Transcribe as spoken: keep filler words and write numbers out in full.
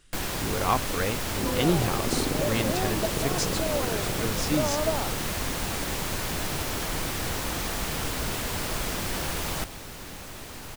He would operate in any house where he intended to fix his quarters for the season.